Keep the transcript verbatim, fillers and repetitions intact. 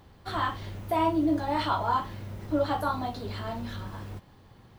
ค่ะแจ้งนิดนึงก็ได้ค่ะว่าคุณลูกค้าจองมากี่ท่านคะ